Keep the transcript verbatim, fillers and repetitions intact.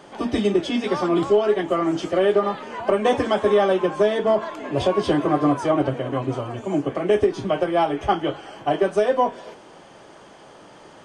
Tutti gli indecisi che sono lì fuori, che ancora non ci credono, prendete il materiale ai gazebo, lasciateci anche una donazione perché ne abbiamo bisogno. Comunque prendeteci il materiale in cambio ai gazebo.